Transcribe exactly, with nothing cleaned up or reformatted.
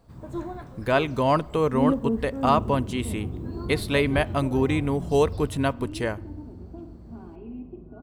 ਗੱਲ ਗਾਉਣ ਤੋਂ ਰੋਣ ਉੱਤੇ ਆ ਪਹੁੰਚੀ ਸੀ, ਇਸ ਲਈ ਮੈਂ ਅੰਗੂਰੀ ਨੂੰ ਹੋਰ ਕੁਛ ਨਾ ਪੁੱਛਿਆ.